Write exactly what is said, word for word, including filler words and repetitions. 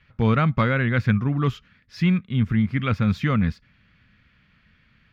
podrán pagar el gas en rublos sin infringir las sanciones.